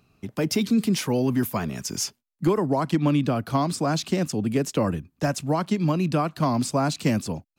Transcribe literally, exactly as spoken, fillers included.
by taking control of your finances. Go to rocketmoney.com slash cancel to get started. That's rocketmoney.com slash cancel.